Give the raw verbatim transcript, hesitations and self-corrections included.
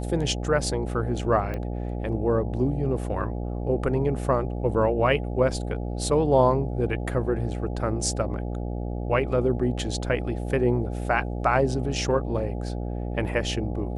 finished dressing for his ride and wore a blue uniform, opening in front over a white waistcoat so long that it covered his rotund stomach, white leather breeches tightly fitting the fat thighs of his short legs, and Hessian boots.